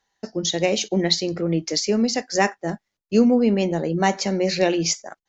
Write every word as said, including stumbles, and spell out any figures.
s'aconsegueix una sincronització més exacta i un moviment de la imatge més realista.